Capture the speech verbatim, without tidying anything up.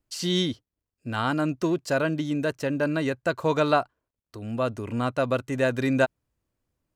ಶ್ಶೀ! ನಾನಂತೂ ಚರಂಡಿಯಿಂದ ಚೆಂಡನ್ನ ಎತ್ತಕ್ಹೋಗಲ್ಲ, ತುಂಬಾ ದುರ್ನಾತ ಬರ್ತಿದೆ ಅದ್ರಿಂದ.